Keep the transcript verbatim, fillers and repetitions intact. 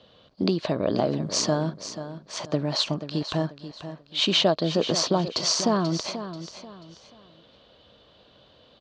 "Leave her alone, sir," said the restaurant-keeper. "She shudders at the slightest sound."